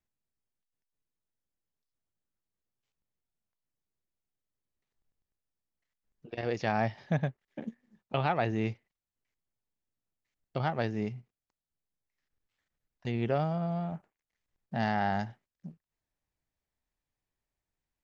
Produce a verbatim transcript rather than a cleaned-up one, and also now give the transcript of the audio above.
Ghê vậy trời. Ông hát bài gì? Ông hát bài gì? Thì đó. À,